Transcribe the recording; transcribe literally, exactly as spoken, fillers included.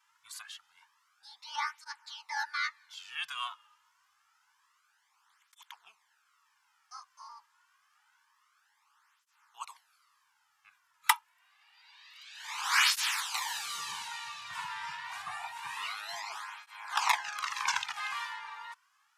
你算什么呀？你这样做值得吗？值得。不懂。哦哦。我懂。